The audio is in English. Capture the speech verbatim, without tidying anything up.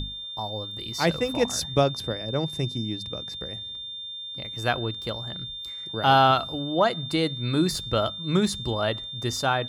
all of these so I think far. It's bug spray. I don't think he used bug spray. Yeah, because that would kill him. Right. Uh, what did Moose, bu- Moose Blood decide